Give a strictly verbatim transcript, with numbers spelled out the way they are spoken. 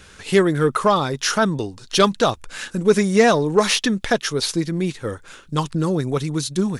hearing her cry, trembled, jumped up, and with a yell rushed impetuously to meet her, not knowing what he was doing.